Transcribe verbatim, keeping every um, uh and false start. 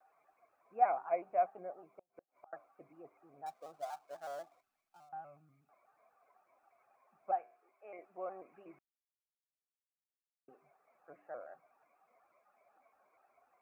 yeah, I definitely think the Sparks could be a team that goes after her. Um, but it wouldn't be for sure.